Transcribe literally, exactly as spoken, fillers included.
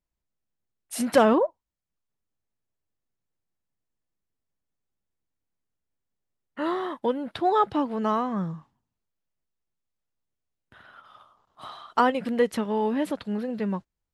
진짜요? 언니 통합하구나. 아니, 근데 저 회사 동생들 막